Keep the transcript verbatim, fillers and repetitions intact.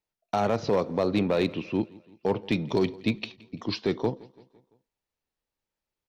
Arazoak baldin badituzu, hortik goitik ikusteko.